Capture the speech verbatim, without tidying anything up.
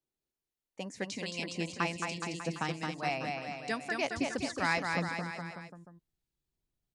Thanks for tuning in to Science Institute's Define My Way. Don't forget to subscribe.